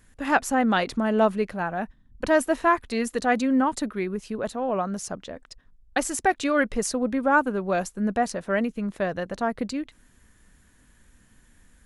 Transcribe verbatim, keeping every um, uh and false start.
Perhaps I might, my lovely Clara, but as the fact is that I do not agree with you at all on the subject, I suspect your epistle would be rather the worse than the better for anything further that I could do.